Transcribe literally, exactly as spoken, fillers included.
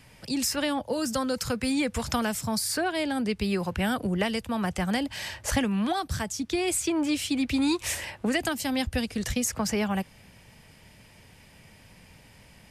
Il serait en hausse dans notre pays et pourtant la France serait l'un des pays européens où l'allaitement maternel serait le moins pratiqué. Cindy Filippini, vous êtes infirmière puéricultrice, conseillère en lactation.